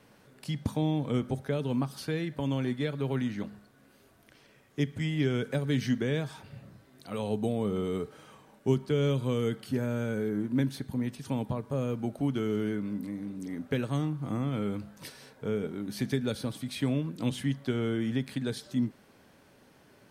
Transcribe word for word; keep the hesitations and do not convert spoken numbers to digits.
qui prend euh, pour cadre Marseille pendant les guerres de religion. Et puis euh, Hervé Joubert, alors bon, euh, auteur euh, qui a, même ses premiers titres, on n'en parle pas beaucoup, de euh, Pèlerin, hein, euh, euh, c'était de la science-fiction. Ensuite, euh, il écrit de la steam